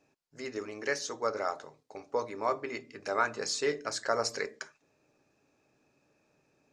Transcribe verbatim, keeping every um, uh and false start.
Vide un ingresso quadrato, con pochi mobili e davanti a sé la scala stretta.